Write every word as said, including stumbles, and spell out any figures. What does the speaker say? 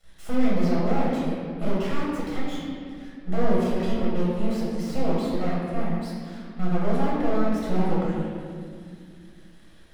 Find is a rarity. It attracts attention, though if you people make use of the source without forms, well, the river belongs to everybody.